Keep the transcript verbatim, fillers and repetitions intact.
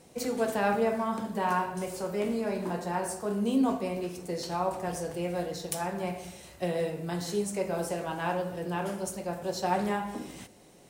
Ugotavljamo, da med Slovenijo in Madžarsko ni nobenih težav, kar zadeva reševanje manjšinskega oziroma narodnostnega vprašanja.